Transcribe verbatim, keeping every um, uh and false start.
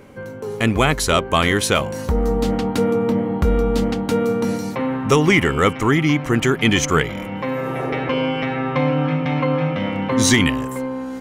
and wax up by yourself. The leader of three D printer industry, Zenith.